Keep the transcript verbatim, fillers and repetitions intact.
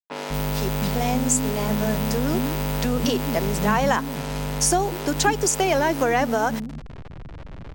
He plans never to do it. That means die lah. So to try to stay alive forever,